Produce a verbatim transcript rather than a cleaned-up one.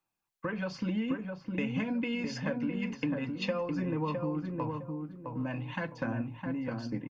Previously, Previously the Hambys had lived in the Chelsea neighborhood of Manhattan, New York City.